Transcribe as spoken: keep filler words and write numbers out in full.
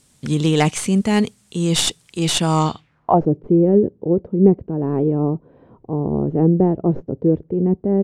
lélekszinten, és, és a, az a cél ott, hogy megtalálja az ember azt a történetet,